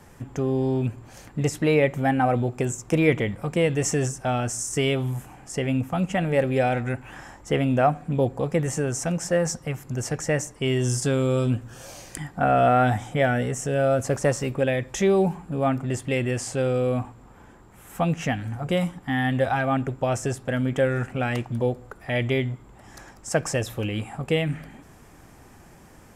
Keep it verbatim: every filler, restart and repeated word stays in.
to display it when our book is created. Okay, this is a save saving function where we are saving the book. Okay, this is a success. If the success is uh, uh, yeah is uh, success equal to true, we want to display this uh, function. Okay, and I want to pass this parameter like book added successfully. Okay,